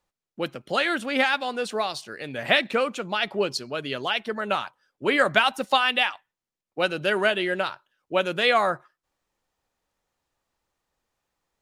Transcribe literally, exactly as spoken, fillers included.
with the players we have on this roster and the head coach of Mike Woodson, whether you like him or not, we are about to find out whether they're ready or not, whether they are